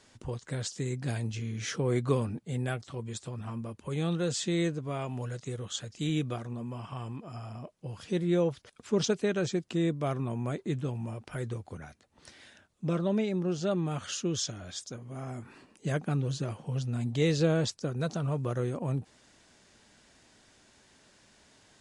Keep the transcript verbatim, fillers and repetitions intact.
پادکست گنج شایگان این نقد تابستان هم به پایان رسید و مهلت رخصتی برنامه هم آخر یافت. فرصت رسید که برنامه ادامه پیدا کند. برنامه امروز مخصوص است و یک اندازه حزن انگیز است، نه تنها برای آن